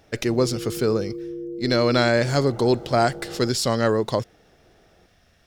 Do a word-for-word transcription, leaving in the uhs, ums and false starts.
Like, it wasn't fulfilling, you know, and I have a gold plaque for this song I wrote called